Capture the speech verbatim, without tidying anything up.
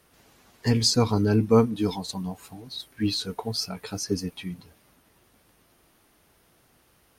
Elle sort un album durant son enfance puis se consacre à ses études.